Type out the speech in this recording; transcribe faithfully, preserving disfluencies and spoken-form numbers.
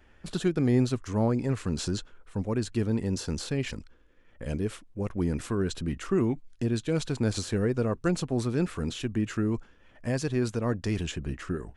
constitute the means of drawing inferences from what is given in sensation, and if what we infer is to be true, it is just as necessary that our principles of inference should be true as it is that our data should be true.